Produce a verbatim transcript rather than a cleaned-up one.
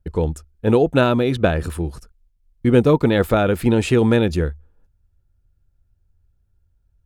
komt en de opname is bijgevoegd. U bent ook een ervaren financieel manager.